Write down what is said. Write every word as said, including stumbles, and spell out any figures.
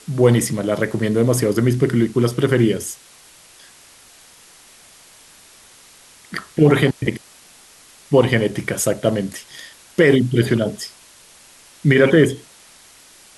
Buenísima, la recomiendo demasiado, es de mis películas preferidas. Por genética, por genética, exactamente. Pero impresionante. Mírate eso.